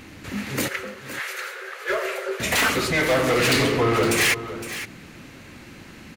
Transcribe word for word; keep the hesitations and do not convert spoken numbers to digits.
Přesně tak, tady se to spojuje.